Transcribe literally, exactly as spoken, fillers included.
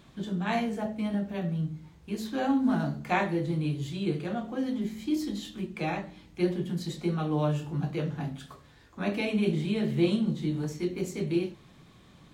mais a pena para mim. Isso é uma carga de energia que é uma coisa difícil de explicar dentro de um sistema lógico matemático. Como é que a energia vem de você perceber